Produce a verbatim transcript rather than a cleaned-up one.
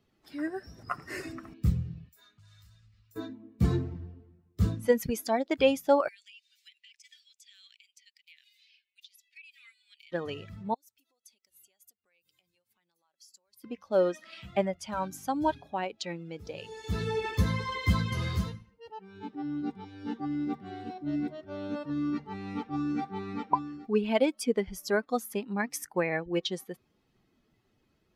Since we started the day so early, we went back to the hotel and took a nap, which is pretty normal in Italy. Most people take a siesta break and you'll find a lot of stores to be closed and the town somewhat quiet during midday. We headed to the historical Saint Mark's Square, which is the